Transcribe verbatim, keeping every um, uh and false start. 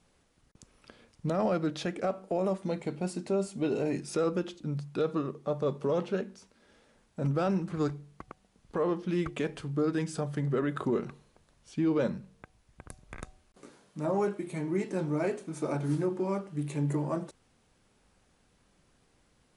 Now I will check up all of my capacitors that I salvaged in several other projects, and then we will probably get to building something very cool. See you then. Now what we can read and write with the Arduino board, we can go on